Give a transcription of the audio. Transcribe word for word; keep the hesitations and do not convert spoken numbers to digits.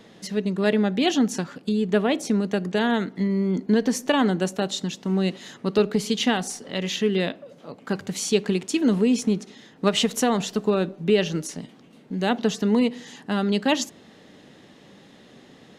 Сегодня говорим о беженцах, и давайте мы тогда... Ну, это странно достаточно, что мы вот только сейчас решили как-то все коллективно выяснить вообще в целом, что такое беженцы. Да? Потому что мы, мне кажется...